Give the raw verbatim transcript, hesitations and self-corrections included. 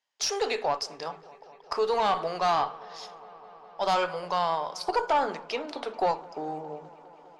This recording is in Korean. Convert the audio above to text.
충격일 것 같은데요. 그동안 뭔가 어, 나를 뭔가 속였다는 느낌도 들 것 같고